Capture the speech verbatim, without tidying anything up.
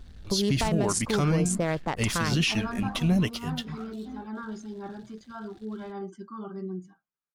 before becoming a physician in Connecticut.